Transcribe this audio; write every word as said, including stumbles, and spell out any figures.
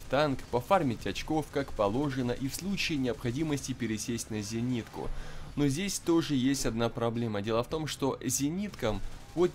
танк, пофармить очков как положено и в случае необходимости пересесть на зенитку. Но здесь тоже есть одна проблема. Дело в том, что зениткам под